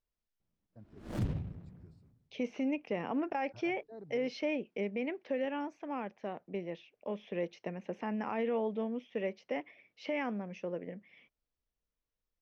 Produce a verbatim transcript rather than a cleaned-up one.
Sen tekrar çıkıyorsun. Kesinlikle ama belki Karakter e, bu. şey e, benim toleransım artabilir o süreçte. Mesela seninle ayrı olduğumuz süreçte şey anlamış olabilirim.